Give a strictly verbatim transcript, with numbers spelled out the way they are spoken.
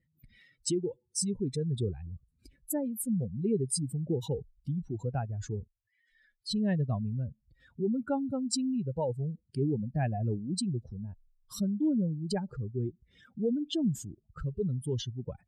结果机会真的就来了。在一次猛烈的季风过后，迪普和大家说，亲爱的岛民们，我们刚刚经历的暴风给我们带来了无尽的苦难，很多人无家可归，我们政府可不能坐视不管，